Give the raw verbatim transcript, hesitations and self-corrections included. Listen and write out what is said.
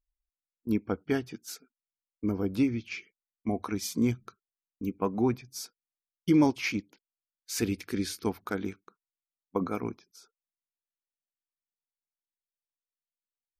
Не попятится новодевичий мокрый снег, не погодится, и молчит средь крестов коллег Богородица.